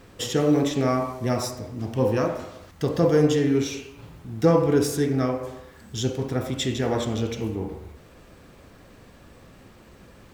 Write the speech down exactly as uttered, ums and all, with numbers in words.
ściągnąć na miasto, na powiat, to to będzie już dobry sygnał, że potraficie działać na rzecz ogółu.